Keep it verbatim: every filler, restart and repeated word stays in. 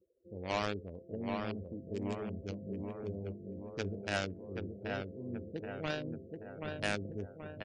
The Lars are only the Lars don't because it has, because it has, it has, it has,